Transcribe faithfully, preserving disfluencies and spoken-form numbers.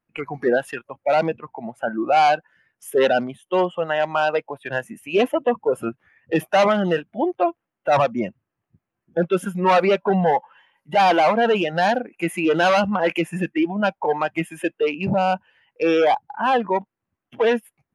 que cumpliera ciertos parámetros como saludar, ser amistoso en la llamada y cuestiones así. Si esas dos cosas estaban en el punto, estaba bien. Entonces no había como, ya a la hora de llenar, que si llenabas mal, que si se te iba una coma, que si se te iba eh, algo, pues